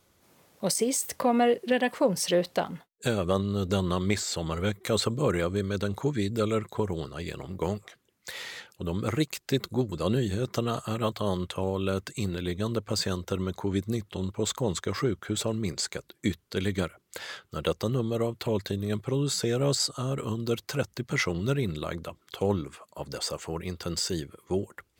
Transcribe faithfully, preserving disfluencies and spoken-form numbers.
Och sist kommer redaktionsrutan. Även denna midsommarvecka så börjar vi med en covid- eller corona-genomgång. Och de riktigt goda nyheterna är att antalet inneliggande patienter med covid nitton på skånska sjukhus har minskat ytterligare. När detta nummer av taltidningen produceras är under trettio personer inlagda, tolv av dessa får intensivvård.